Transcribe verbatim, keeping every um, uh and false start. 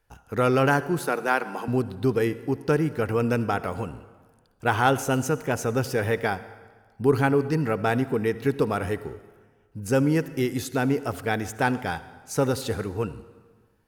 र लडाकु सरदार महमुद दुवै उत्तरी गठबन्धनबाट हुन् र हाल संसदका सदस्य रहेका बुर्हानुद्दिन रब्बानीको नेतृत्वमा रहेको जमियत ए इस्लामी अफगानिस्तानका सदस्यहरू हुन्।